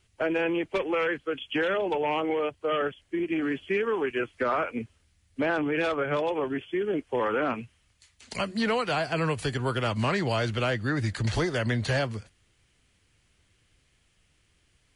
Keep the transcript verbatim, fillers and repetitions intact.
And then you put Larry Fitzgerald along with our speedy receiver we just got, and, man, we'd have a hell of a receiving core then. Um, you know what? I, I don't know if they could work it out money-wise, but I agree with you completely. I mean, to have